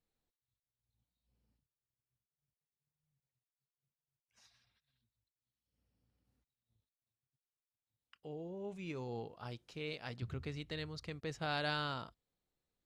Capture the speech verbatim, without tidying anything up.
Obvio, hay que, ay, yo creo que sí tenemos que empezar a,